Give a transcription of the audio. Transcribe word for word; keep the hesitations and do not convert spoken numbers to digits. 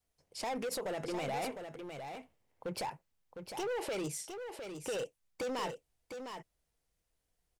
Ya empiezo con la primera, ¿eh? Con la primera, ¿eh? Escuchá, escuchá. ¿Qué preferís? ¿Qué preferís? ¿Qué? ¿Te mate? ¿Te mate?